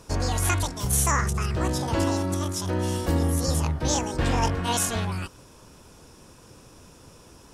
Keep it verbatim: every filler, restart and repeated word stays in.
Maybe there's something that's soft, but I want you to pay attention, because these are really good nursery rhymes.